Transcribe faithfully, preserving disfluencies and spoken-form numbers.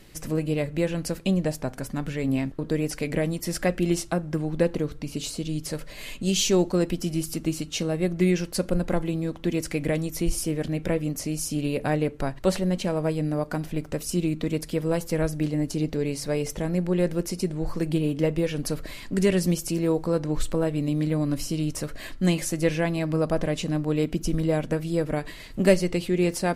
в лагерях беженцев и недостатка снабжения. У турецкой границы скопились от двух до трех тысяч сирийцев. Еще около пятьдесят тысяч человек движутся по направлению к турецкой границе из северной провинции Сирии Алеппо. После начала военного конфликта в Сирии турецкие власти разбили на территории своей страны более двадцати двух лагерей для беженцев, где разместили около двух с половиной миллионов сирийцев. На их содержание было потрачено более пяти миллиардов евро. Газета «Хюриет» сообщила,